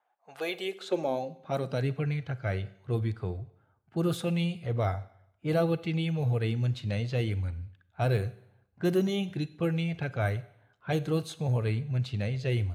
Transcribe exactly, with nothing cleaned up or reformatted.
वैदिक समाव भारतारिफोरनि थाखाय रविखौ पुरुषनी एबा इरावतीनि महरै मोनथिनाय जायोमोन आरो गोदोनि ग्रीकफोरनि थाखाय हाइड्रोट्स महरै मोनथिनाय जायोमोन।